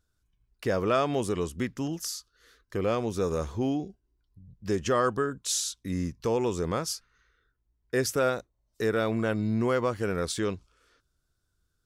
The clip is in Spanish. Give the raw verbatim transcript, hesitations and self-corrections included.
que hablábamos de los Beatles, que hablábamos de The Who, de Yardbirds y todos los demás, esta era una nueva generación.